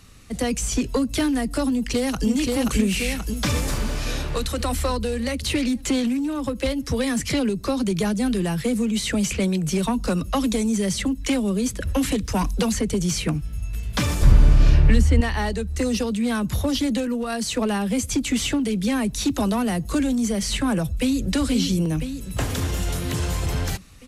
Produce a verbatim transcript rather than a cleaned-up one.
Si aucun accord nucléaire n'est conclu. Autre temps fort de l'actualité, l'Union européenne pourrait inscrire le corps des gardiens de la révolution islamique d'Iran comme organisation terroriste. On fait le point dans cette édition. Le Sénat a adopté aujourd'hui un projet de loi sur la restitution des biens acquis pendant la colonisation à leur pays d'origine.